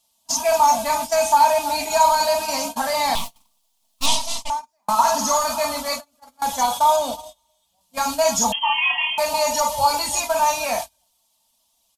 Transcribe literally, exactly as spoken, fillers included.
इसके माध्यम से सारे मीडिया वाले भी यहीं खड़े हैं, हाथ जोड़ के निवेदन करना चाहता हूं कि हमने झुकाने के लिए जो पॉलिसी बनाई है